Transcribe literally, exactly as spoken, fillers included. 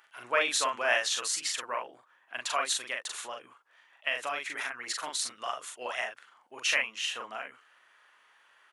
and waves on wares shall cease to roll, and tides forget to flow, ere thy through Henry's constant love, or ebb, or change shall know.